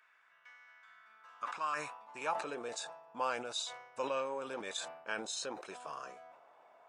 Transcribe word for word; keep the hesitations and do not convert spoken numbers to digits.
Apply the upper limit minus the lower limit and simplify.